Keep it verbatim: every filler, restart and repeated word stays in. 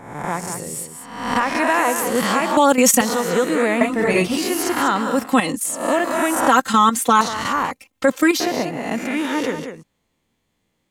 Practices. Pack your bags with high-quality essentials you'll be wearing for vacations to come with Quince. Go to quince dot com slash pack for free shipping and three hundred